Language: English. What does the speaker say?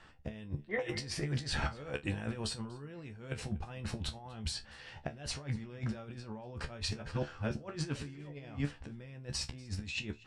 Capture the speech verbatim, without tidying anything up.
And yep. it just it would just hurt, you know. There were some really hurtful, painful times, and that's rugby league, though. It is a roller coaster. What is it for you now, the man that steers the ship?